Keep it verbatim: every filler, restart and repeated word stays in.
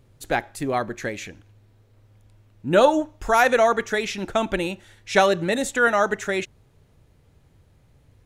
respect to arbitration. No private arbitration company shall administer an arbitration